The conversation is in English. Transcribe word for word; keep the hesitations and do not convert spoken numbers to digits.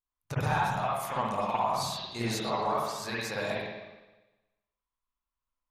The path up from the Hause is a rough zigzag.